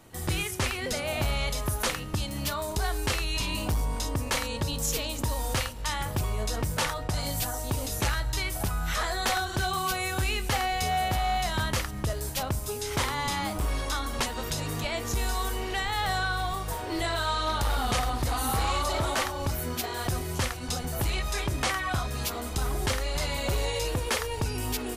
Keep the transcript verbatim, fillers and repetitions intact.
This feeling, it's taking over me, made me change the way I feel about this. You got this. I love the way we met, the love we had. I'll never forget you now, no. Season moves and I don't care what's different now. I'll be on my way.